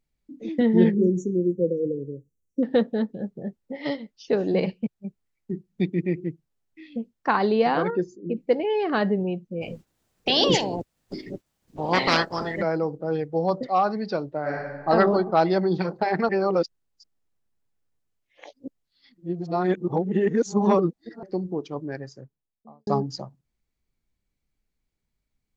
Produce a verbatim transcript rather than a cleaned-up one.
ये कौन सी मूवी का डायलॉग शोले। है? कालिया और किस। कितने आदमी थे। तीन। बहुत आइकॉनिक डायलॉग था ये, बहुत आज भी चलता है। अगर कोई हाँ। कालिया मिल जाता है ना, केवल ये बनाए होंगे ये सवाल। तुम पूछो अब मेरे से आसान सा।